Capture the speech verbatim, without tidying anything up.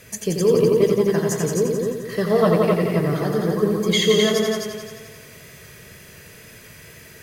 Carrasquedo et Pedro Carrasquedo, créeront avec quelques camarades le comité Showers.